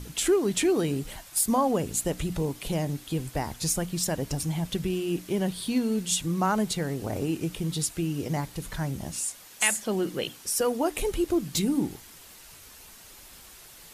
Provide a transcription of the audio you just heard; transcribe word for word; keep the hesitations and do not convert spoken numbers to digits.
truly, truly small ways that people can give back. Just like you said, it doesn't have to be in a huge monetary way. It can just be an act of kindness. Absolutely. So what can people do?